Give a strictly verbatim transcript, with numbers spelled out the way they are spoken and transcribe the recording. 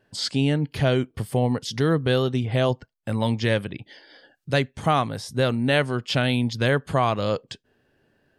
skin, coat, performance, durability, health, and longevity. They promise they'll never change their product